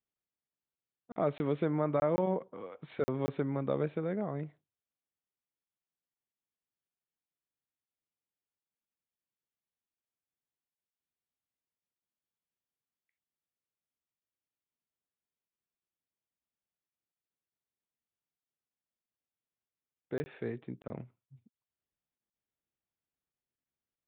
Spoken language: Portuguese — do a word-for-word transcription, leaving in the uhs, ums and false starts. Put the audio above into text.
Ah, se você me mandar, eu- se você me mandar, vai ser legal, hein? Perfeito, então.